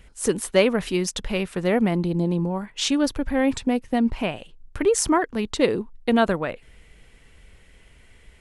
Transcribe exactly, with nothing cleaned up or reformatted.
Since they refused to pay for their mending anymore, she was preparing to make them pay, pretty smartly too, in other ways.